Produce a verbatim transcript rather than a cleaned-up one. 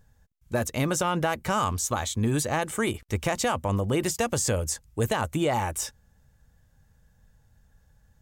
That's amazon.com slash news ad free to catch up on the latest episodes without the ads.